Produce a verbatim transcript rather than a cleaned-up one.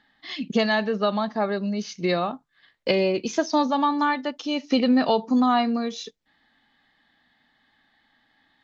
Genelde zaman kavramını işliyor. Eee, işte, son zamanlardaki filmi Oppenheimer